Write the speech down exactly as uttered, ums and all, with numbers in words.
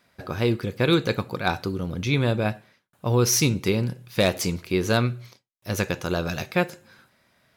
a helyükre kerültek, akkor átugrom a Gmailbe, ahol szintén felcímkézem ezeket a leveleket,